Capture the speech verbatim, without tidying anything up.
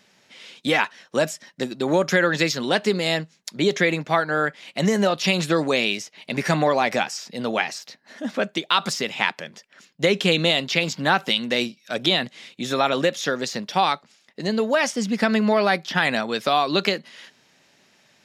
Yeah, let's the, the World Trade Organization, let them in, be a trading partner, and then they'll change their ways and become more like us in the West. But the opposite happened. They came in, changed nothing. They, again, used a lot of lip service and talk. And then the West is becoming more like China with all, look at